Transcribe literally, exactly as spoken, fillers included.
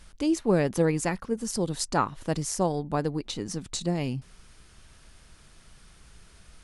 These words are exactly the sort of stuff that is sold by the witches of today.